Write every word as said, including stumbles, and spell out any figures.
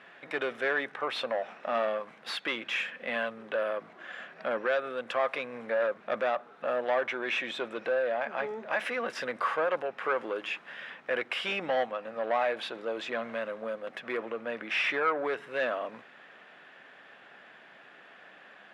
Get a very personal uh, speech, and uh, uh, rather than talking uh, about uh, larger issues of the day, I, mm-hmm. I, I feel it's an incredible privilege at a key moment in the lives of those young men and women to be able to maybe share with them